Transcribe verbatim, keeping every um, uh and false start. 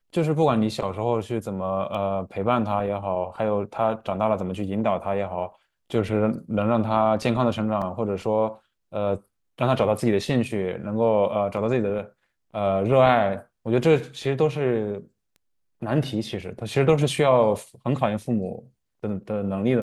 就是不管你小时候去怎么呃陪伴他也好，还有他长大了怎么去引导他也好，就是能让他健康的成长，或者说呃让他找到自己的兴趣，能够呃找到自己的呃热爱，我觉得这其实都是难题，其实它其实都是需要很考验父母的的能力的。